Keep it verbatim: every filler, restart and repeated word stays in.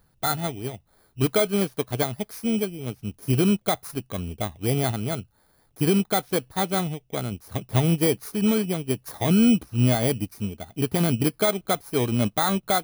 빤하고요. 물가 중에서도 가장 핵심적인 것은 기름값일 겁니다. 왜냐하면 기름값의 파장 효과는 경제, 실물 경제 전 분야에 미칩니다. 이렇게 하면 밀가루 값이 오르면 빵값